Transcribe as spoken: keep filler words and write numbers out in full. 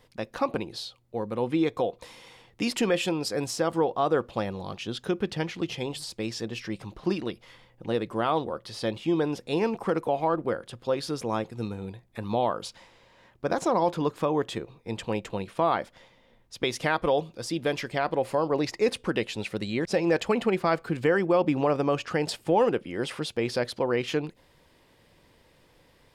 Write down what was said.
the company's orbital vehicle. These two missions and several other planned launches could potentially change the space industry completely and lay the groundwork to send humans and critical hardware to places like the Moon and Mars. But that's not all to look forward to in twenty twenty-five. Space Capital, a seed venture capital firm, released its predictions for the year, saying that twenty twenty-five could very well be one of the most transformative years for space exploration.